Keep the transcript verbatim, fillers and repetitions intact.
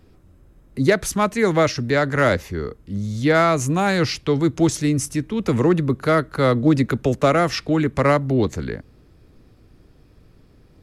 Я посмотрел вашу биографию. Я знаю, что вы после института вроде бы как годика полтора в школе поработали.